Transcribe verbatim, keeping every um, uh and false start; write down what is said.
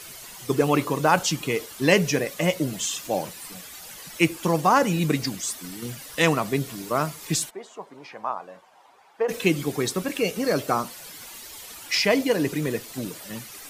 dobbiamo ricordarci che leggere è uno sforzo e trovare i libri giusti è un'avventura che spesso finisce male. Perché dico questo? Perché in realtà scegliere le prime letture